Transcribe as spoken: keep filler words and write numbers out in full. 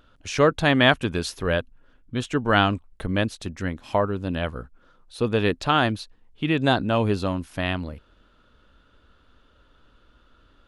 A short time after this threat, Mister Brown commenced to drink harder than ever, so that at times he did not know his own family.